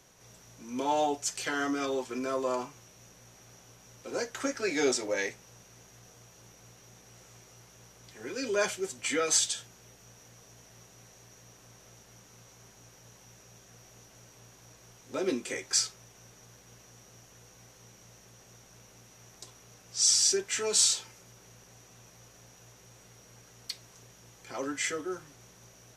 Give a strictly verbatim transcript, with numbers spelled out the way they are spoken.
malt, caramel, vanilla, but that quickly goes away. You're really left with just lemon cakes. Citrus, powdered sugar,